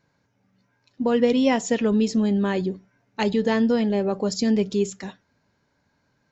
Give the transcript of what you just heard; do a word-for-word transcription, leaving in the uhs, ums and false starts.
Volvería a hacer lo mismo en mayo, ayudando en la evacuación de Kiska.